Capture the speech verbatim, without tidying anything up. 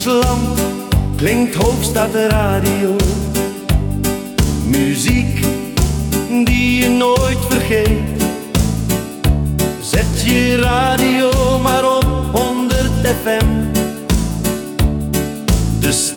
Land klinkt Hoofdstadradio. Muziek die je nooit vergeet. Zet je radio maar op honderd F M. De